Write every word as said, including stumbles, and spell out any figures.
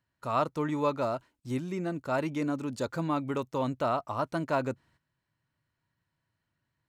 Car ತೊಳ್ಯುವಾಗ ಎಲ್ಲಿ ನನ್ ಕಾರಿಗೇನಾದ್ರೂ ಜಖಂ ಆಗ್ಬಿಡತ್ತೋ ಅಂತ ಆತಂಕ ಆಗತ್ತೆ.